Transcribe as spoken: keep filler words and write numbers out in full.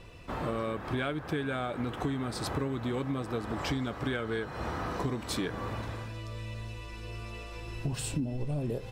prijavitelja nad kojima se sprovodi odmazda zbog čina prijave korupcije. Ušli smo u ralje